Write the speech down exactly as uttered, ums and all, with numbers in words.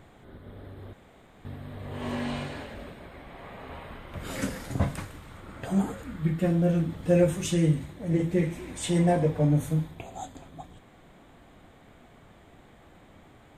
Dükkanların telefon şey, elektrik şey nerede panosu?